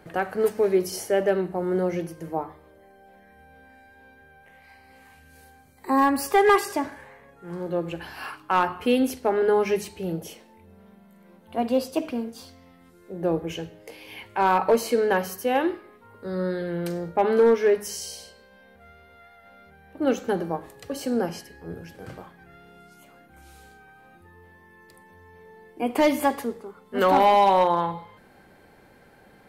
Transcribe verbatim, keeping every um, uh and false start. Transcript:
Так, ну powiedz siedem pomnożyć dwa. Um, czternaście. No dobrze. A pięć pomnożyć pięć? dwadzieścia pięć. Dobrze. A osiemnaście um, pomnożyć... Pomnożyć na dwa. osiemnaście pomnożyć na dwa. To jest za trudno. No.